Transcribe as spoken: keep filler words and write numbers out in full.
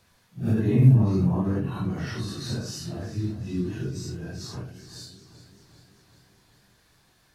The game was a moderate commercial success, likely due to its advanced graphics.